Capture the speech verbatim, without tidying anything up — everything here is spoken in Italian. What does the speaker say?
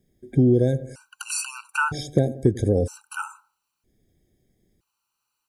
Petrovka.